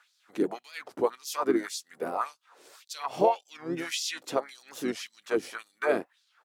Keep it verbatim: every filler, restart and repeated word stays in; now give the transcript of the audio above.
모바일 쿠폰 쏴드리겠습니다. 자, 허은주씨, 장영수씨 문자 주셨는데